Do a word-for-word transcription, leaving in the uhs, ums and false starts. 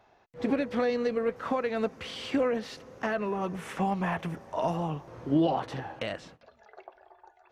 To put it plainly, we're recording on the purest analog format of all, water. Yes.